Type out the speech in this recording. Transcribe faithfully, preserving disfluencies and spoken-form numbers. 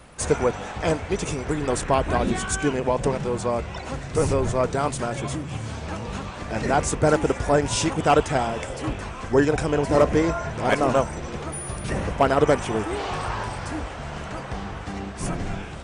Stick with, and Mew2King reading those spot dodges, excuse me, while throwing at those uh, throwing those uh, down smashes, and that's the benefit of playing Sheik without a tag. Where are you gonna come in without a B? I, I don't know. know. We'll find out eventually.